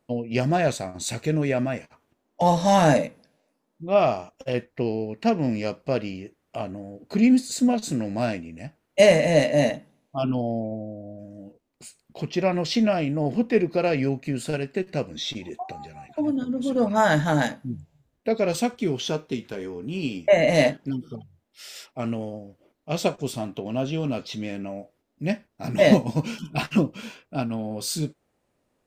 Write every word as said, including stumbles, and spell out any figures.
の山屋さん、酒の山屋あ、はい。が、えっと、多分やっぱり、あの、クリスマスの前にね、ええ、ええ、えあのこちらの市内のホテルから要求されて多分仕入れたんじゃないかえ。あ、なと思うんですよなるほど。ね。はい、はい。うん。だからさっきおっしゃっていたように、ええ、えなんか、あの、朝子さんと同じような地名の、ね、あの、ええ、あの、あの、スー